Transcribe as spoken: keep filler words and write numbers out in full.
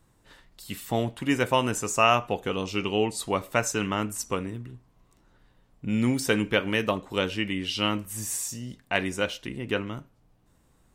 qui font tous les efforts nécessaires pour que leur jeu de rôle soit facilement disponible. Nous, ça nous permet d'encourager les gens d'ici à les acheter également.